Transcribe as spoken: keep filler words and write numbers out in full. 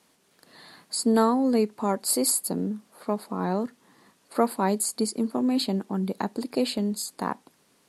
Snow Leopard System Profiler provides this information on the Applications tab.